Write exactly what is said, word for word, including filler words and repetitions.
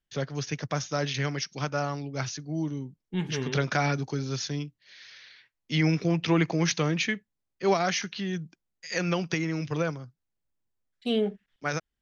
Será que você tem capacidade de realmente guardar num lugar seguro, uhum. tipo, trancado, coisas assim. E um controle constante, eu acho que é não tem nenhum problema. Sim. Mas